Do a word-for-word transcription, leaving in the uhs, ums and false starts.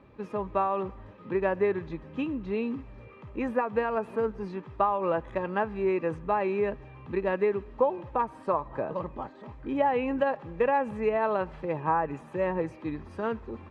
de São Paulo, Brigadeiro de Quindim, Isabela Santos de Paula, Canavieiras, Bahia, Brigadeiro com paçoca. E ainda Graziela Ferrari, Serra, Espírito Santo,